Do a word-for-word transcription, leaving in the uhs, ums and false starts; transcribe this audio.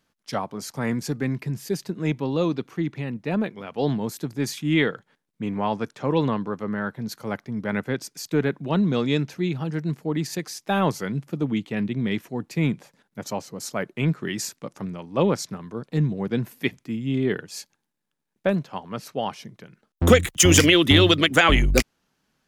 Jobless claims have been consistently below the pre-pandemic level most of this year. Meanwhile, the total number of Americans collecting benefits stood at one million three hundred forty-six thousand for the week ending May fourteenth. That's also a slight increase, but from the lowest number in more than fifty years. Ben Thomas, Washington. Quick, choose a meal deal with McValue.